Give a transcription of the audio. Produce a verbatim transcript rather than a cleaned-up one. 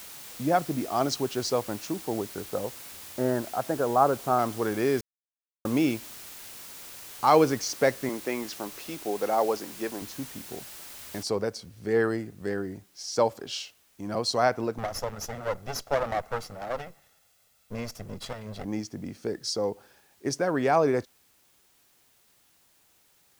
You have to be honest with yourself and truthful with yourself. And I think a lot of times what it is, for me, I was expecting things from people that I wasn't giving to people. And so that's very, very selfish, you know? So I had to look at myself and say, you know what, this part of my personality needs to be changed. It needs to be fixed. So it's that reality that